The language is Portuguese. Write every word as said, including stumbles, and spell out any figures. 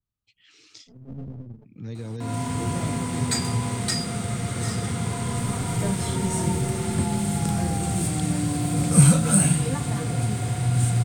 Legal, legal. Tantíssimo.